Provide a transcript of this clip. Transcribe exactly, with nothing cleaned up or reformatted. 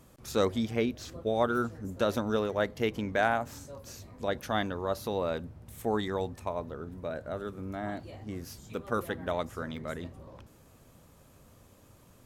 So he hates water, doesn't really like taking baths. It's like trying to wrestle a four-year-old toddler, but other than that, he's the perfect dog for anybody.